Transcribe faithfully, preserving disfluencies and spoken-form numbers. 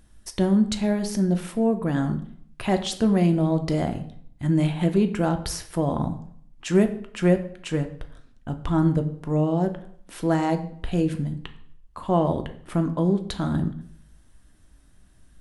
Stone terrace in the foreground catch the rain all day, and the heavy drops fall, drip, drip, drip, upon the broad flagged pavement, called from old time